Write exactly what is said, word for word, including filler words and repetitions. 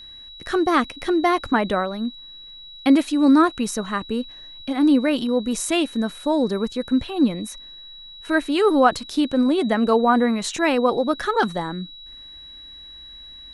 Come back, come back, my darling. And if you will not be so happy, at any rate you will be safe in the fold or with your companions. For if you who ought to keep and lead them go wandering astray, what will become of them?"